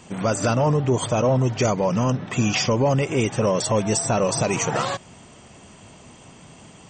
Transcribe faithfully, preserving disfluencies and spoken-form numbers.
و زنان و دختران و جوانان پیشروان اعتراضهای سراسری شدند.